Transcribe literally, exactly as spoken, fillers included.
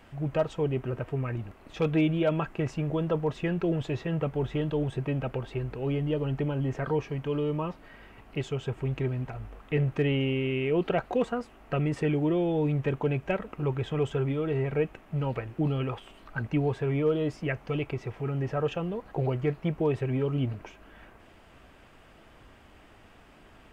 ejecutar sobre plataforma Linux. Yo te diría más que el cincuenta por ciento, un sesenta por ciento o un setenta por ciento. Hoy en día con el tema del desarrollo y todo lo demás, eso se fue incrementando. Entre otras cosas, también se logró interconectar lo que son los servidores de Red Novel, uno de los antiguos servidores y actuales que se fueron desarrollando, con cualquier tipo de servidor Linux.